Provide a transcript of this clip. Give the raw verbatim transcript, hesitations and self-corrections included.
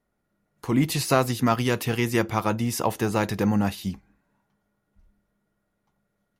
Politisch sah sich Maria Theresia Paradis auf der Seite der Monarchie.